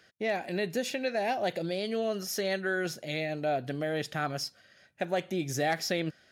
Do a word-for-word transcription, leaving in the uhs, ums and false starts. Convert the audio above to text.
Yeah, in addition to that, like Emmanuel Sanders and uh, Demaryius Thomas have like the exact same